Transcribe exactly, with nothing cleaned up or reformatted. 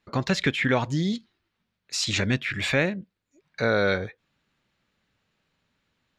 Quand est-ce que tu leur dis, si jamais tu le fais, euh,